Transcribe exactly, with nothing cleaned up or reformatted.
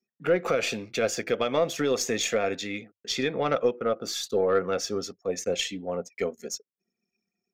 Great question, Jessica. My mom's real estate strategy, she didn't want to open up a store unless it was a place that she wanted to go visit.